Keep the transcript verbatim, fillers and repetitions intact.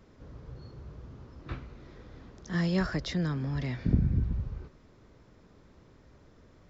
а я хочу на море